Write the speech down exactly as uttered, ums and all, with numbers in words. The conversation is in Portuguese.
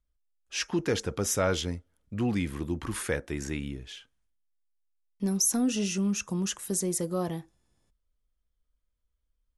Escuta esta passagem do livro do profeta Isaías. Não são jejuns como os que fazeis agora.